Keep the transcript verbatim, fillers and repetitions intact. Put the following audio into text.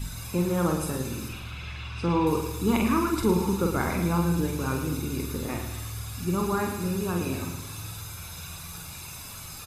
in their like seventies. So yeah, if I went to a hookah bar and y'all would be like, wow, you're an idiot for that. You know what? Maybe I am.